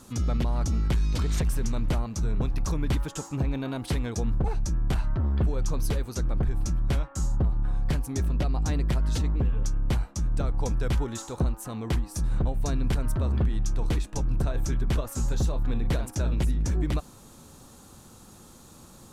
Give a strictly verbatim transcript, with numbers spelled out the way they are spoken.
beim Magen, doch jetzt steckst du in meinem Darm drin. Und die Krümel, die verstopfen, hängen an einem Stängel rum. Woher kommst du, ey, wo sagt man Piffen? Kannst du mir von da mal eine Karte schicken? Da kommt der Bullig doch an Summer Reese auf einem tanzbaren Beat. Doch ich popp 'n Teil, füll den Bass und verschaff mir 'nen ganz klaren Sieg. Wie